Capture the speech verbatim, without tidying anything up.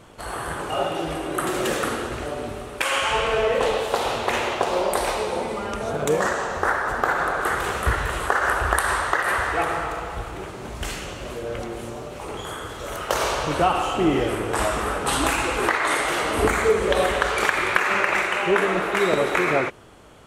Dat spelen. Dit is een vier, dat is goed.